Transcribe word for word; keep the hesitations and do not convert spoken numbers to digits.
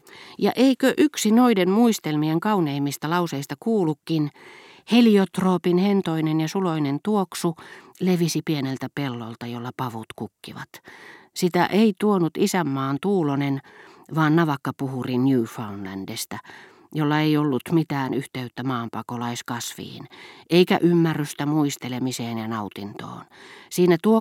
Ja eikö yksi noiden muistelmien kauneimmista lauseista kuulukin, heliotroopin hentoinen ja suloinen tuoksu levisi pieneltä pellolta, jolla pavut kukkivat. Sitä ei tuonut isänmaan tuulonen, vaan navakkapuhuri Newfoundlandista, jolla ei ollut mitään yhteyttä maanpakolaiskasviin, eikä ymmärrystä muistelemiseen ja nautintoon. Siinä